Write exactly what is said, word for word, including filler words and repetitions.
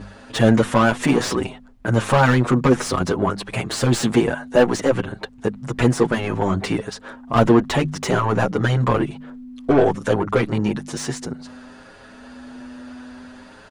turned the fire fiercely, and the firing from both sides at once became so severe that it was evident that the Pennsylvania Volunteers either would take the town without the main body, or that they would greatly need its assistance.